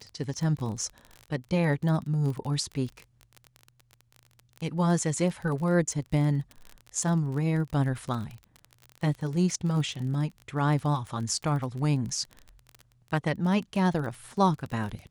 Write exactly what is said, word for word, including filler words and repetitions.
walked to the temples, but dared not move or speak. It was as if her words had been some rare butterfly, that the least motion might drive off on startled wings, but that might gather a flock about it